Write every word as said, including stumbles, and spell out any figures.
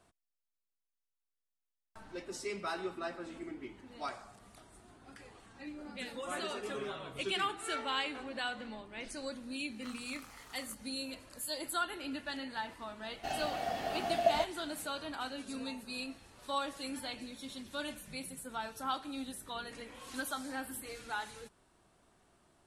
like the same value of life as a human being. Yes. Why? Okay. So, it cannot survive without them all, right? So what we believe as being, so it's not an independent life form, right? So it depends on a certain other human being for things like nutrition, for its basic survival. So how can you just call it like, you know, something that has the same value?